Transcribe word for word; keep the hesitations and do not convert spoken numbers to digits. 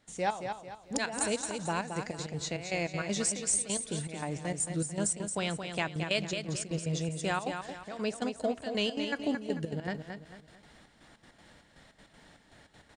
Não, cesta básica, gente, é mais de seiscentos reais, né? duzentos e cinquenta, que é a média do auxílio emergencial, realmente você não compra nem a comida, né?